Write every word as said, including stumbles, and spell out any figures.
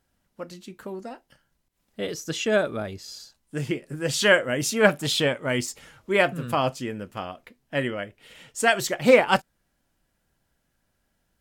What did you call that? It's the shirt race. The the shirt race. You have the shirt race. We have the mm. party in the park. Anyway, so that was great. Here, I...